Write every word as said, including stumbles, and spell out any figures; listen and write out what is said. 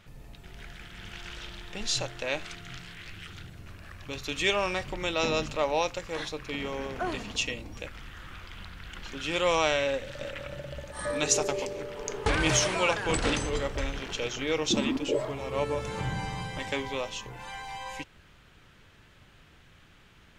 Pensa a te. Questo giro non è come l'altra volta che ero stato io deficiente. Questo giro è, è non è stata colpa. Mi assumo la colpa di quello che è appena successo. Io ero salito su quella roba, ma è caduto da solo.